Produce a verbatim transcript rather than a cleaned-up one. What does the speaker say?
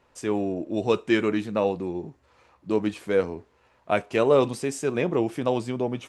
ser o, o roteiro original do, do Homem de Ferro. Aquela, eu não sei se você lembra, o finalzinho do Homem de